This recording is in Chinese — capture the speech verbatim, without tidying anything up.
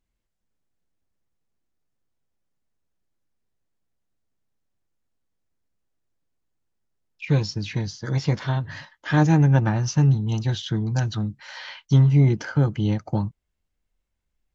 确实确实，而且他他在那个男生里面就属于那种音域特别广。